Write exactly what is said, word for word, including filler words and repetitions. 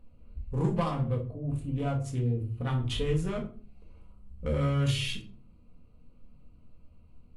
rubardă cu filiație franceză și